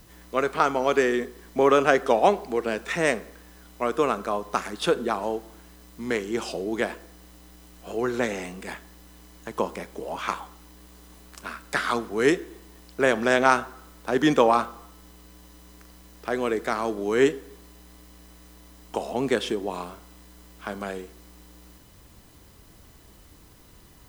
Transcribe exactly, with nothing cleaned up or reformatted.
我哋盼望我哋無論係講，無論係聽，我哋都能夠帶出有美好嘅、好靚嘅一個嘅果效。啊，教會靚唔靚啊？睇邊度啊？睇我哋教會講嘅說話係咪